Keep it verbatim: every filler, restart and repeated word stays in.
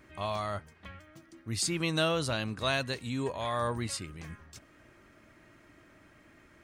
are receiving those. I'm glad that you are receiving.